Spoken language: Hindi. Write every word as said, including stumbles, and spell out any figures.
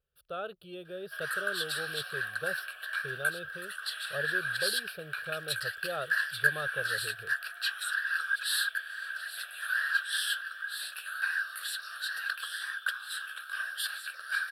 गिरफ्तार किए गए सत्रह लोगों में से दस सेना में थे और वे बड़ी संख्या में हथियार जमा कर रहे थे।